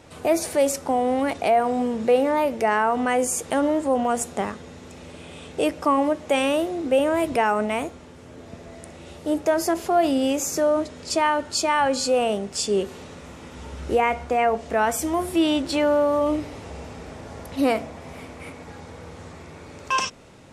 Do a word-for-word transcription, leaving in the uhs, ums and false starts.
Esse facecam é um bem legal, mas eu não vou mostrar. E como tem, bem legal, né? Então só foi isso. Tchau, tchau, gente. E até o próximo vídeo.